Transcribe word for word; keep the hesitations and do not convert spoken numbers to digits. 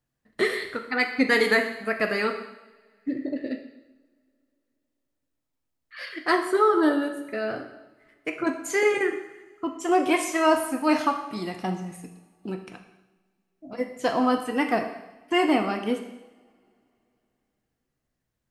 こっから下り坂だよ。あ、そうなんですか。で、こっち、こっちの夏至はすごいハッピーな感じです。なんか、めっちゃお祭り、なんか、スウェーデンは夏